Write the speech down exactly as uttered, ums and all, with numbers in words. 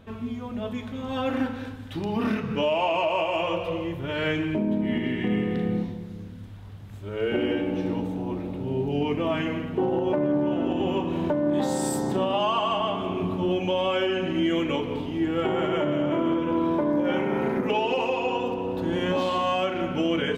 Io navigar turbati venti, veggio fortuna intorno e stanco ma il mio nocchier e rotte arbore